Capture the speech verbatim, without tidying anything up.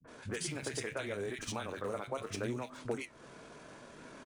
Designa seis secretarias de Derechos Humanos del Programa cuatrocientos ochenta y uno, Bolivia.